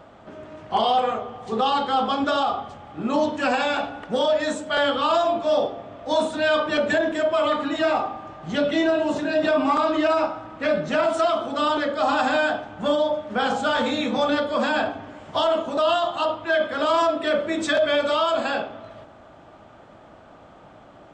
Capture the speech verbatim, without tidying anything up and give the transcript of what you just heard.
और खुदा का बंदा लूत जो है वो इस पैगाम को उसने अपने दिल के ऊपर रख लिया। यकीनन उसने यह मान लिया कि जैसा खुदा ने कहा है वो वैसा ही होने को है, और खुदा अपने कलाम के पीछे बेदार है।